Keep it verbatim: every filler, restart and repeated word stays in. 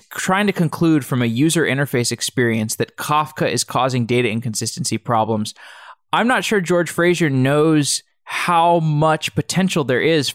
trying to conclude from a user interface experience that Kafka is causing data inconsistency problems. I'm not sure George Fraser knows how much potential there is